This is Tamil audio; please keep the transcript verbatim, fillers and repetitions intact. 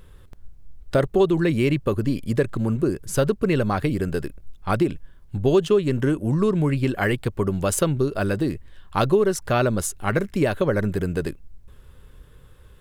தற்போதுள்ள ஏரிப் பகுதி இதற்கு முன்பு சதுப்பு நிலமாக இருந்தது, அதில் போஜோ என்று உள்ளூர் மொழியில் அழைக்கப்படும் வசம்பு அல்லது அகோரஸ் காலமஸ் அடர்த்தியாக வளர்ந்திருந்தது.